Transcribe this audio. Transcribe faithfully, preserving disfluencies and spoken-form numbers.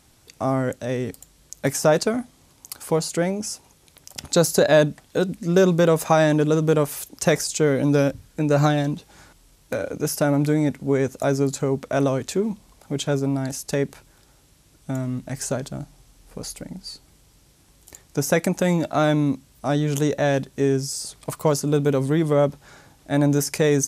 are a exciter for strings, just to add a little bit of high end, a little bit of texture in the in the high end. Uh, this time I'm doing it with iZotope Alloy two, which has a nice tape um, exciter for strings. The second thing I'm I usually add is, of course, a little bit of reverb, and in this case